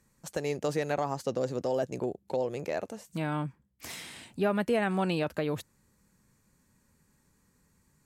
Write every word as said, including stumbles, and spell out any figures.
niin tosiaan ne rahastot olisivat olleet niin kuin kolminkertaiset. Joo. Joo, mä tiedän moni, jotka just